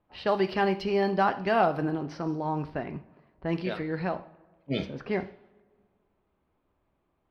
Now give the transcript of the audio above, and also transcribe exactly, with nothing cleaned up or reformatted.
Shelby County T N dot gov, and then on some long thing. Thank you yeah. for your help, mm. says Karen.